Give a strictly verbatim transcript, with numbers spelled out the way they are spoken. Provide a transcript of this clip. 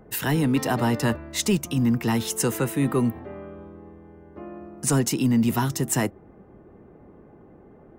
Freie Mitarbeiter steht Ihnen gleich zur Verfügung. Sollte Ihnen die Wartezeit